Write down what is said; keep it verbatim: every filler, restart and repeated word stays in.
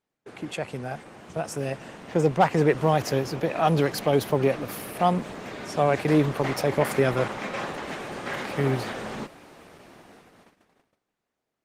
Keep checking that. So that's there. Because the black is a bit brighter, it's a bit underexposed probably at the front. So I could even probably take off the other cues.